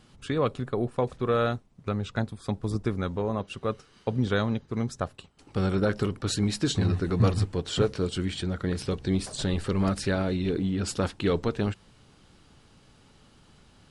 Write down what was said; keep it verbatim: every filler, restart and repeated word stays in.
przyjęła kilka uchwał, które dla mieszkańców są pozytywne, bo na przykład obniżają niektórym stawki. Pan redaktor pesymistycznie do tego bardzo podszedł. Oczywiście na koniec to optymistyczna informacja i, i o stawki opłat. Ja